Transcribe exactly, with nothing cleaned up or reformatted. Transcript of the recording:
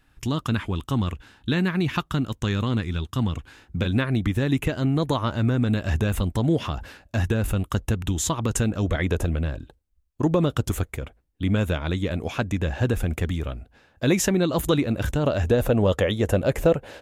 إطلاق نحو القمر لا نعني حقا الطيران إلى القمر، بل نعني بذلك أن نضع أمامنا أهدافا طموحة، أهدافا قد تبدو صعبة أو بعيدة المنال. ربما قد تفكر: لماذا علي أن أحدد هدفا كبيرا؟ أليس من الأفضل أن أختار أهدافا واقعية أكثر